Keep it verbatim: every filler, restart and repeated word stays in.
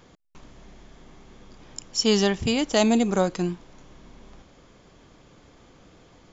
caesar fiat emily broken